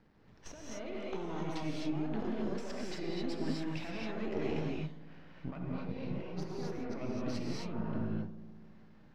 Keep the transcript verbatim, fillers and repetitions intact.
Sunday, live feed on List continues with Kevin Wrigley.